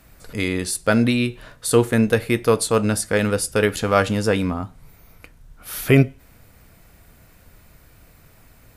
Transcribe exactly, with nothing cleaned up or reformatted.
i spendy. Jsou fintechy to, co dneska investory převážně zajímá? Fin